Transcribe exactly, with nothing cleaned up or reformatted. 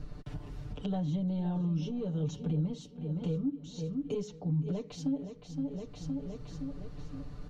La genealogia dels primers temps és complexa.